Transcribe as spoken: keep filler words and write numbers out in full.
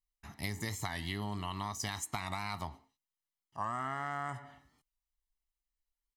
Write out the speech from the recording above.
Es desayuno, no seas tarado. Ah.